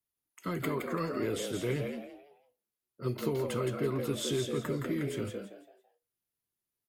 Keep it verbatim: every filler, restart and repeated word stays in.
I got drunk yesterday and thought I'd built a supercomputer.